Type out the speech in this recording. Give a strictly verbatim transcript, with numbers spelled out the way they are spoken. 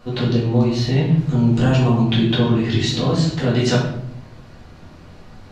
de Moise în preajma Mântuitorului Hristos, tradiția